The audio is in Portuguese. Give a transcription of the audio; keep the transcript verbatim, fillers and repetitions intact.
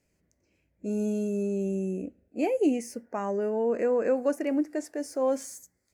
E, e é isso, Paulo. Eu, eu, eu gostaria muito que as pessoas